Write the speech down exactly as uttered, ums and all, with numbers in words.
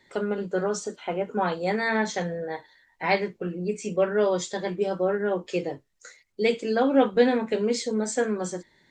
أكمل دراسة حاجات معينة عشان إعادة كليتي بره وأشتغل بيها بره وكده. لكن لو ربنا ما كملش مثلا